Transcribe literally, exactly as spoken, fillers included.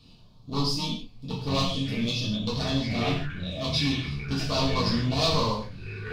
we'll see the corrupt information, and the time is gone. Actually, this guy was never